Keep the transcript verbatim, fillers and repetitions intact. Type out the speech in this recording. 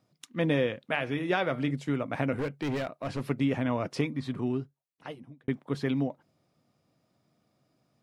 Men, øh, men altså, jeg er i hvert fald ikke i tvivl om, at han har hørt det her, og så fordi han har tænkt i sit hoved, nej, hun kan ikke gå selvmord.